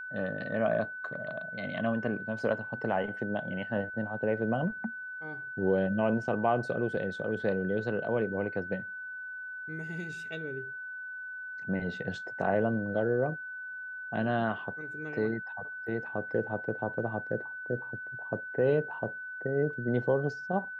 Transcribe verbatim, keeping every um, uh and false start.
آه، ايه رايك؟ آه، يعني انا وانت في نفس الوقت نحط لعيب في دماغ، يعني احنا الاثنين نحط لعيب في دماغنا، اه ونقعد نسال بعض سؤال وسؤال سؤال وسؤال، واللي يوصل الاول يبقى هو اللي كسبان. ماشي، حلوة دي. ماشي قشطة، تعالى نجرب. انا انا في دماغي واحد. حطيت حطيت حطيت حطيت حطيت حطيت حطيت حطيت حطيت حطيت اديني فرصة.